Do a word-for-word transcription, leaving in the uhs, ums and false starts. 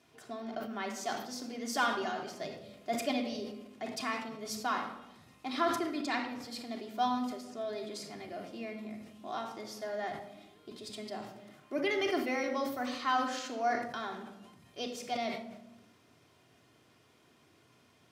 clone of myself. This will be the zombie, obviously, that's going to be attacking the spy. And how it's going to be attacking, it's just going to be falling, so it's slowly just going to go here and here. We'll off this so that it just turns off. We're going to make a variable for how short um, it's going to